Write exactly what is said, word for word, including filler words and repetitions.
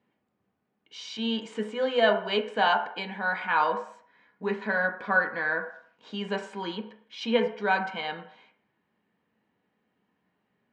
she Cecilia wakes up in her house with her partner. He's asleep. She has drugged him.